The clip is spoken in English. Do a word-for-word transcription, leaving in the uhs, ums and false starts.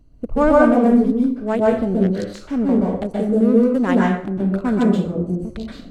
The poor woman's weak white fingers trembled as they moved the knife and the conjuring instinction.